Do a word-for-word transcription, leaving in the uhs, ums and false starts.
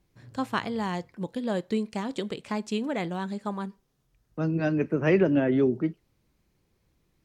Có phải là một cái lời tuyên cáo chuẩn bị khai chiến với Đài Loan hay không anh? Vâng, người ta thấy rằng là dù cái